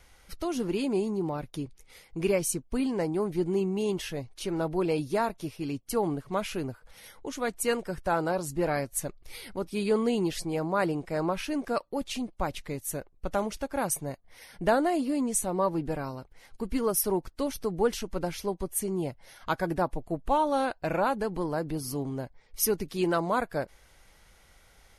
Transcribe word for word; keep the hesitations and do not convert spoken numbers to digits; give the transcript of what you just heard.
В то же время и не марки. Грязь и пыль на нем видны меньше, чем на более ярких или темных машинах. Уж в оттенках-то она разбирается. Вот ее нынешняя маленькая машинка очень пачкается, потому что красная. Да она ее и не сама выбирала. Купила с рук то, что больше подошло по цене, а когда покупала, рада была безумно. Все-таки иномарка